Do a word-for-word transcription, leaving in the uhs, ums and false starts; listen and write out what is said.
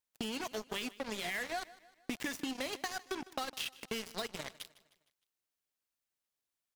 away from the area because he may have them touch his leg neck.